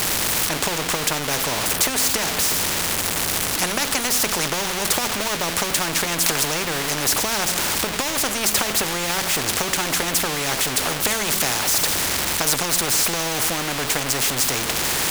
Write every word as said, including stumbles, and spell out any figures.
and pull the proton back off. Two steps. And mechanistically, both, we'll talk more about proton transfers later in this class, but both of these types of reactions, proton transfer reactions, are very fast, as opposed to a slow four-member transition state.